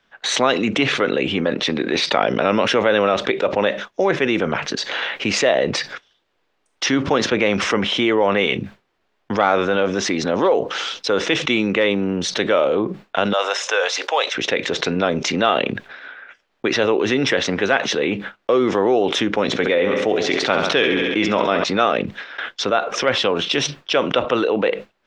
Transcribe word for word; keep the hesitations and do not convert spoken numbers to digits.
slightly differently, he mentioned it this time, and I'm not sure if anyone else picked up on it or if it even matters. He said two points per game from here on in rather than over the season overall. So fifteen games to go, another thirty points, which takes us to ninety-nine, which I thought was interesting because actually overall two points per game at forty-six times two is not ninety-nine. So that threshold has just jumped up a little bit.